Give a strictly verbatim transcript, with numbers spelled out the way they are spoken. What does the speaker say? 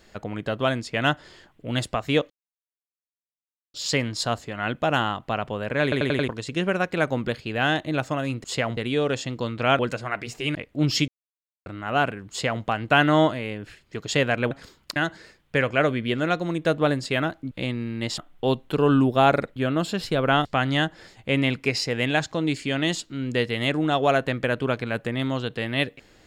La Comunitat Valenciana, un espacio sensacional para, para poder realizar, porque sí que es verdad que la complejidad en la zona de interior es encontrar vueltas a una piscina, un sitio para nadar, sea un pantano, eh, yo qué sé, darle una... Pero claro, viviendo en la Comunitat Valenciana, en ese otro lugar, yo no sé si habrá España en el que se den las condiciones de tener un agua a la temperatura que la tenemos, de tener